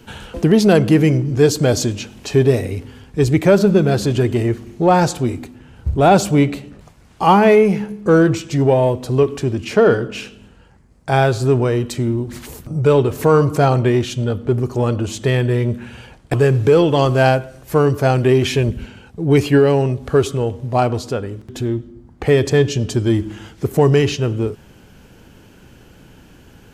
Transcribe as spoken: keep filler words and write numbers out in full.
The reason I'm giving this message today is because of the message I gave last week. Last week, I urged you all to look to the church as the way to build a firm foundation of biblical understanding, and then build on that firm foundation with your own personal Bible study, to pay attention to the, the formation of the